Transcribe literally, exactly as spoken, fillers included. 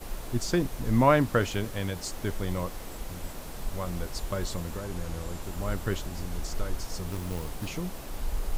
It seemed, in my impression, and it's definitely not one that's based on a great amount of knowledge, but my impression is in the States it's a little more official.